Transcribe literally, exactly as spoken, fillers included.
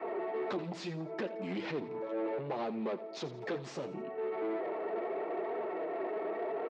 今朝吉與興，萬物盡更新。